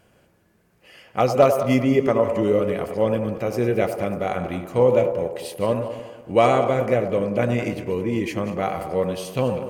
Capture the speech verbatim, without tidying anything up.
از دستگیری پناهجویان افغان منتظر رفتن به امریکا در پاکستان و برگرداندن اجباریشان به افغانستان